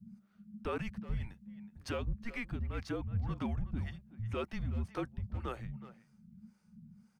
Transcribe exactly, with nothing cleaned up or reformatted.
तारीख तीन, जागतिकीकरणाच्या घोडदौडीतही जाती व्यवस्था टिकून आहे.